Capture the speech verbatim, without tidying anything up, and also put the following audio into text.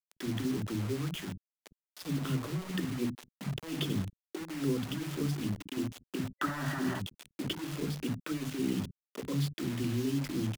to do the work. Some are going to be begging, oh Lord, give us a, a, a privilege, give us a privilege for us to relate with